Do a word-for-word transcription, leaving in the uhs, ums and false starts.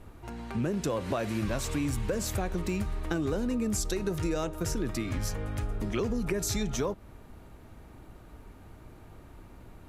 Mentored by the industry's best faculty and learning in state-of-the-art facilities, Global gets you job